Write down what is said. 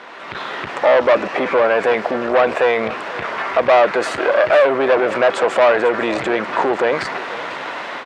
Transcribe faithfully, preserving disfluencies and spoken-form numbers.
all about the people, and I think one thing about this, everybody that we've met so far is everybody's doing cool things.